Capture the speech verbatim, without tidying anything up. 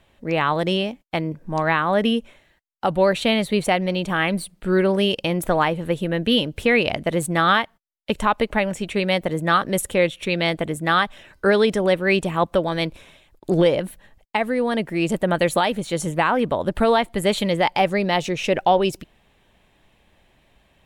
reality and morality. Abortion, as we've said many times, brutally ends the life of a human being, period. That is not ectopic pregnancy treatment. That is not miscarriage treatment. That is not early delivery to help the woman live. Everyone agrees that the mother's life is just as valuable. The pro-life position is that every measure should always be